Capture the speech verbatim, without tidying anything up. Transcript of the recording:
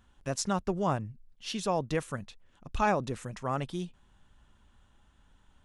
That's not the one. She's all different. A pile different, Ronicky.